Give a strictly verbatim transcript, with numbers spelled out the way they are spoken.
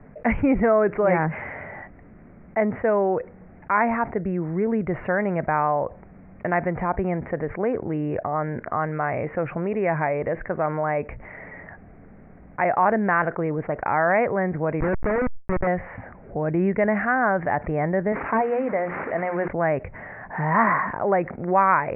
You know, it's like, yeah. And so I have to be really discerning about, and I've been tapping into this lately on, on my social media hiatus, because I'm like, I automatically was like, all right, Linz, what are you going to do with this? What are you going to have at the end of this hiatus? And it was like, ah, like, why?